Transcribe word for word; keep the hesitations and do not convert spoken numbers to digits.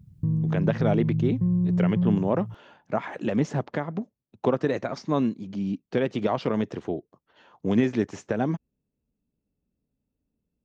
وكان داخل عليه بيكيه، اترمت له من ورا، راح لامسها بكعبه، الكرة طلعت اصلا يجي طلعت يجي عشرة متر فوق، ونزلت استلمها